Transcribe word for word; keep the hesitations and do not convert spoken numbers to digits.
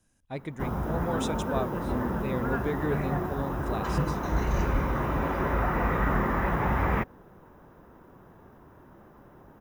I could drink four more such bottles. They are no bigger than cologne flasks.